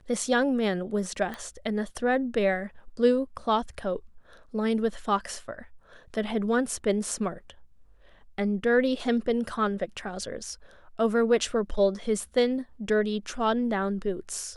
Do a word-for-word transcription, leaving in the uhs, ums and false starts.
This young man was dressed in a threadbare blue cloth coat lined with fox fur that had once been smart, and dirty hempen convict trousers, over which were pulled his thin, dirty, trodden-down boots.